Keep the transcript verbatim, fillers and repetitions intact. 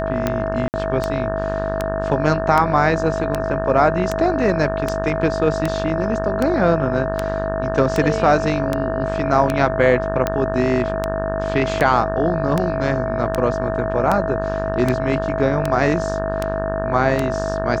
e, e tipo assim, fomentar mais a segunda temporada e estender, né? Porque se tem pessoas assistindo, eles estão ganhando, né? Então se eles fazem um, um final em aberto pra poder fechar ou não, né, na próxima temporada, eles meio que ganham mais mais, mais